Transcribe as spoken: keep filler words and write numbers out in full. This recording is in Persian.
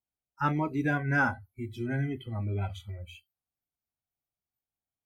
اما دیدم نه، هیچ جوره نمیتونم ببخشمش.